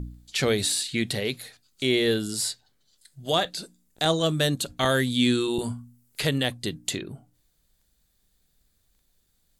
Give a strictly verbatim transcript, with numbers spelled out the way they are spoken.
choice you take is, what element are you connected to?